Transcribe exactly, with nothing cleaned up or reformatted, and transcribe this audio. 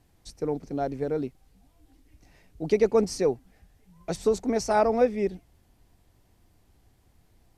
Vocês terão a oportunidade de ver ali. O que que aconteceu? As pessoas começaram a vir.